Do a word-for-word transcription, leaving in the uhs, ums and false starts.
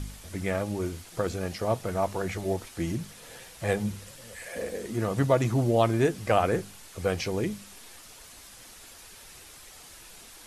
began with President Trump and Operation Warp Speed. And, uh, you know, everybody who wanted it got it eventually.